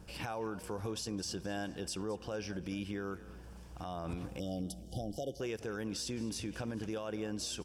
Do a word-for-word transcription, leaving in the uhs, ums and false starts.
Howard, for hosting this event. It's a real pleasure to be here. Um, and parenthetically, if there are any students who come into the audience